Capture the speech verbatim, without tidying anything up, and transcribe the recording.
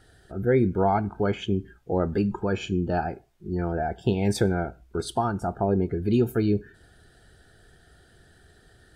a very broad question or a big question that I, you know, that I can't answer in a response, I'll probably make a video for you.